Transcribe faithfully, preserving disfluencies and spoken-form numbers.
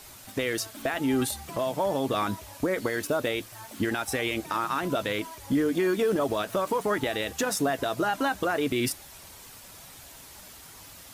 There's bad news. Oh, oh hold on. Where, where's the bait? You're not saying I I'm the bait. You, you, you know what? For, for, forget it. Just let the blah, blah, bloody beast